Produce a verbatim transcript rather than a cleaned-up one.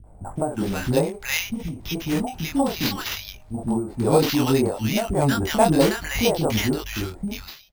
de Gameplay, qui également sont essayés. Vous pouvez aussi redécouvrir une interview de Tablet, créateur de jeu, et aussi